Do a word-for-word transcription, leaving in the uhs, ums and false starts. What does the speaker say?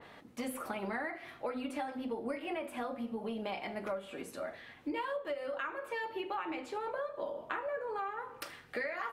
disclaimer, or you telling people we're gonna tell people we met in the grocery store. No, boo, I'm gonna tell people I met you on Bumble. I'm not gonna lie. Girl, I